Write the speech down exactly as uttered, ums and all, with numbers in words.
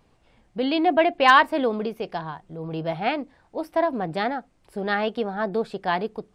बिल्ली ने बड़े प्यार से लोमड़ी से कहा, लोमड़ी बहन उस तरफ मत जाना, सुना है कि वहाँ दो शिकारी कुत्ते